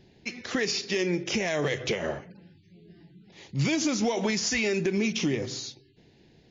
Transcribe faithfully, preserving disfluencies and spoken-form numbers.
Christian character. This is what we see in Demetrius.